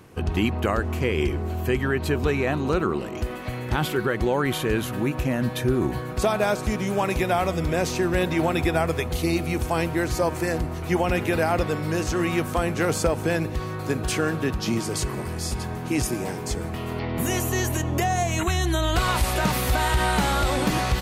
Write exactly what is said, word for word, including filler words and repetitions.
A deep, dark cave, figuratively and literally. Pastor Greg Laurie says we can too. So I'd ask you, do you want to get out of the mess you're in? Do you want to get out of the cave you find yourself in? Do you want to get out of the misery you find yourself in? Then turn to Jesus Christ. He's the answer. This is the day when the lost are found.